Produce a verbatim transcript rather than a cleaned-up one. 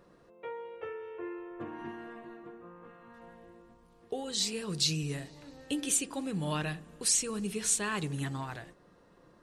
Hoje é o dia em que se comemora o seu aniversário, minha nora.